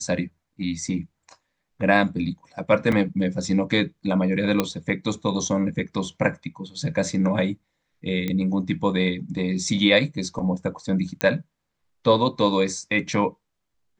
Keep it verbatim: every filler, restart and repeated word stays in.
necesario. Y sí, gran película. Aparte me, me fascinó que la mayoría de los efectos, todos son efectos prácticos, o sea, casi no hay eh, ningún tipo de, de C G I, que es como esta cuestión digital. Todo, todo es hecho